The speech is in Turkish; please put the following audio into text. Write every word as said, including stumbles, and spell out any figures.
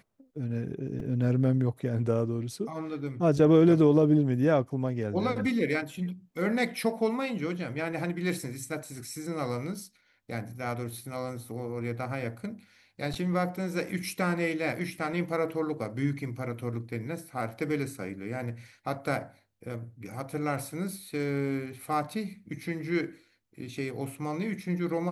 öne- önermem yok yani, daha doğrusu. Anladım. Acaba öyle de olabilir mi diye aklıma geldi yani. Olabilir. Yani şimdi örnek çok olmayınca hocam, yani hani bilirsiniz, istatistik sizin alanınız, yani daha doğrusu sizin alanınız o- oraya daha yakın. Yani şimdi baktığınızda üç taneyle üç tane imparatorluk var. Büyük imparatorluk denilen tarihte böyle sayılıyor. Yani hatta e, hatırlarsınız, e, Fatih üçüncü şey Osmanlı'yı üçüncü Roma